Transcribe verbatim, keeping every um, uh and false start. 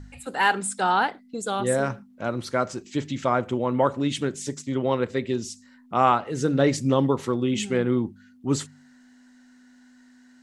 It's with Adam Scott, who's awesome. Yeah, Adam Scott's at fifty-five to one. Mark Leishman at sixty to one, I think is uh, is a nice number for Leishman, mm-hmm. who was